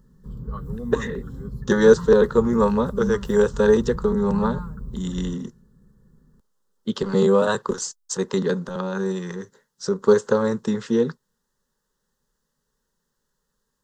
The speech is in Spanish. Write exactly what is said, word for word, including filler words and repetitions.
Yo me iba a esperar con mi mamá, o sea que iba a estar ella con mi mamá y, y que me iba a acusar de que yo andaba de supuestamente infiel.